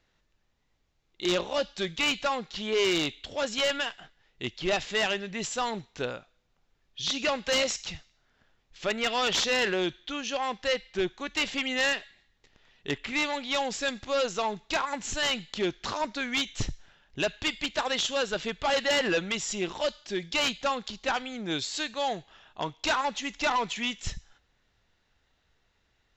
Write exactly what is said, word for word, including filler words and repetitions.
Et Roth Gaëtan qui est troisième et qui va faire une descente gigantesque. Fanny Rochelle toujours en tête côté féminin. Et Clément Guillon s'impose en quarante-cinq trente-huit. La pépite ardéchoise a fait parler d'elle, mais c'est Roth Gaëtan qui termine second en quarante-huit quarante-huit.